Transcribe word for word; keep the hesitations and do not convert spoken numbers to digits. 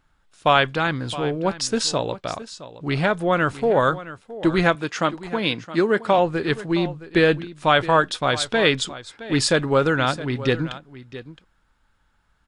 Five diamonds. Well, what's this all about? We have one or four. Do we have the trump queen? You'll recall that if we bid five hearts, five spades, we said whether or not we didn't